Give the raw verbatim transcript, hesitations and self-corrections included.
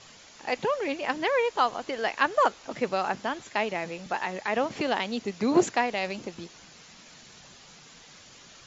I don't really, I've never really thought about it. Like, I'm not, okay, well, I've done skydiving, but I, I don't feel like I need to do skydiving to be